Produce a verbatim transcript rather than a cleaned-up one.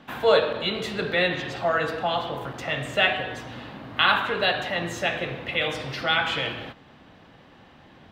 Foot into the bench as hard as possible for ten seconds. After that ten second Pales contraction,